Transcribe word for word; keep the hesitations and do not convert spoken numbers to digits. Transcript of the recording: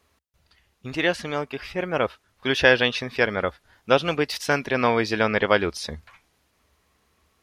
Интересы мелких фермеров, включая женщин-фермеров, должны быть в центре новой зеленой революции.